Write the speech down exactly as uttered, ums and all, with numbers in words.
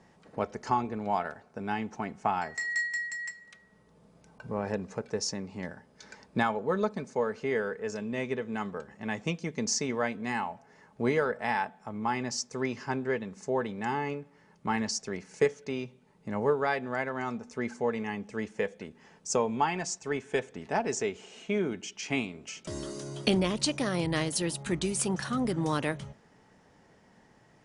what the Kangen water, the nine point five. Go ahead and put this in here. Now what we're looking for here is a negative number, and I think you can see right now we are at a minus three hundred forty-nine, minus three fifty. You know, we're riding right around the three forty-nine, three fifty. So minus three fifty, that is a huge change. Enagic ionizers producing Kangen water